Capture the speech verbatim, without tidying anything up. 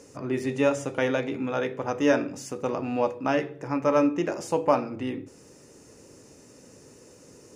Lizzie sekali lagi menarik perhatian setelah memuat naik ke hantaran tidak sopan di